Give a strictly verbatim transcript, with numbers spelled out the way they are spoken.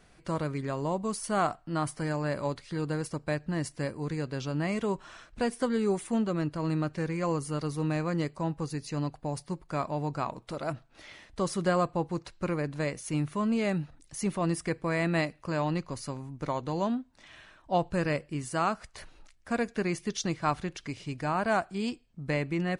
Tora Villalobos-a, nastajale od hiljadu devetsto petnaeste. u Rio de Janeiru, predstavljaju fundamentalni materijal za razumevanje kompozicionog postupka ovog autora. To su dela poput prve dve simfonije, simfonijske poeme Kleonikosov Brodolom, opere Izaht, karakterističnih afričkih igara i Bebine